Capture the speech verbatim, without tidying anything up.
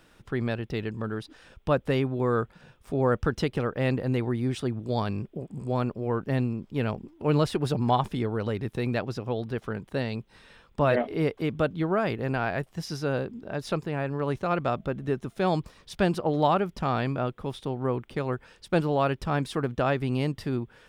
premeditated murders, but they were for a particular end, and they were usually one, one or, and, you know, or unless it was a mafia-related thing, that was a whole different thing. But yeah. it, it, but you're right, and I, this is a, a something I hadn't really thought about. But the, the film spends a lot of time. Uh, Coastal Road Killer spends a lot of time sort of diving into